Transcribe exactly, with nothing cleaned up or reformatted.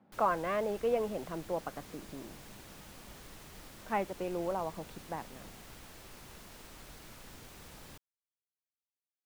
ก่อนหน้านี้ก็ยังเห็นทำตัวปกติอยู่ใครจะไปรู้เราว่าเขาคิดแบบนั้น